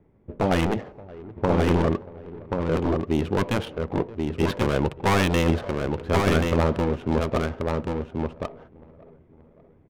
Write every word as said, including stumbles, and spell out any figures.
paini. Paini. Joku viisivuotias, joku iskevei mut painiin. Iskevei mut sieltä vähän tullut semmoista, vähän tullut semmoista